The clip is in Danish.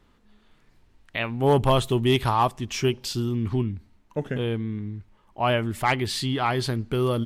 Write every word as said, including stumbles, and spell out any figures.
Jeg må påstå, at vi ikke har haft et trick siden hunden. Okay. Øhm, og jeg vil faktisk sige, at Ice er en bedre